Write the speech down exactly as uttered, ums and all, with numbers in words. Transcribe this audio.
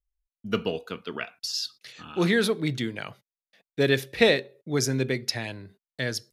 the bulk of the reps. Um, well, here's what we do know. That if Pitt was in the Big Ten as